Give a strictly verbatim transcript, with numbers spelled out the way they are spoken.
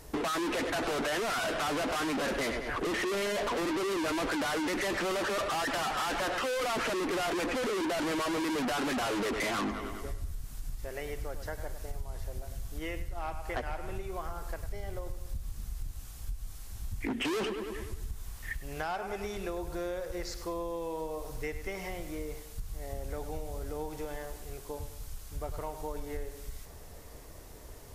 पानी के टप होता है ना, ताजा पानी करते हैं, उसमें उर्दू में नमक डाल देते हैं थोड़ा सा, आटा आटा थोड़ा सा मिकदार में, थोड़ी मिकदार में, मामूली मिकदार में डाल देते हैं हम। चले, ये तो अच्छा करते हैं माशाल्लाह। ये आपके नॉर्मली वहाँ करते हैं लोग जी? नॉर्मली लोग इसको देते हैं, ये लोगों लोग जो हैं इनको बकरों को ये